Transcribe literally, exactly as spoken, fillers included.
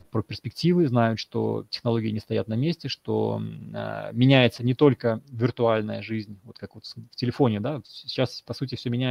про перспективы, знают, что технологии не стоят на месте, что э, меняется не только виртуальная жизнь, вот как вот в телефоне, да, сейчас, по сути, все меняется.